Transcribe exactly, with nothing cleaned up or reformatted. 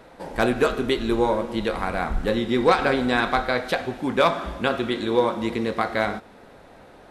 Kalau dak terbit luar tidak haram. Jadi dia buat dah ina pakai cat kuku dah, nak terbit luar dia kena pakai